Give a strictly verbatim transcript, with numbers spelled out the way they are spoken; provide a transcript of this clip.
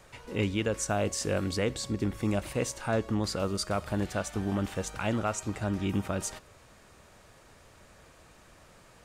äh, jederzeit ähm, selbst mit dem Finger festhalten muss. Also es gab keine Taste, wo man fest einrasten kann, jedenfalls